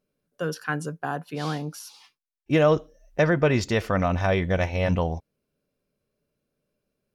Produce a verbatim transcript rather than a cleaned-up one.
those kinds of bad feelings. You know, everybody's different on how you're going to handle